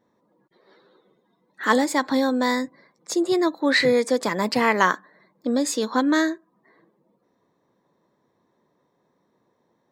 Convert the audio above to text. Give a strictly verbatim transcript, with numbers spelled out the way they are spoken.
好了，小朋友们，今天的故事就讲到这儿了，你们喜欢吗？